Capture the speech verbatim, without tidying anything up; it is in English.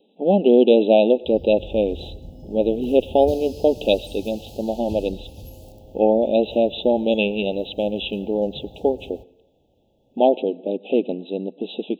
I wondered, as I looked at that face, whether he had fallen in protest against the Mohammedans, or, as have so many in the Spanish endurance of torture, martyred by pagans in the Pacific